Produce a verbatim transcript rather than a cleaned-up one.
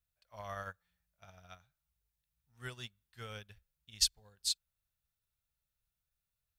are uh, really good esports